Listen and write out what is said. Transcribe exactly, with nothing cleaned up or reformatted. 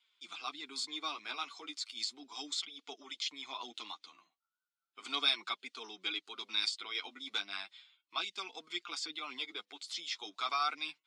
I v hlavě dozníval melancholický zvuk houslí pouličního automatonu. V novém Kapitolu byly podobné stroje oblíbené. Majitel obvykle seděl někde pod stříškou kavárny